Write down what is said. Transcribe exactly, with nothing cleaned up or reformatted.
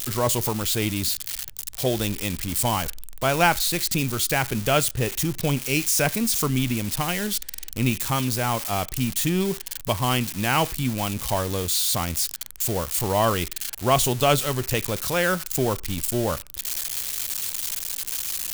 George Russell for Mercedes holding in P five. By lap sixteen, Verstappen does pit two point eight seconds for medium tires, and he comes out uh, P two behind now P one Carlos Sainz for Ferrari. Russell does overtake Leclerc for P four.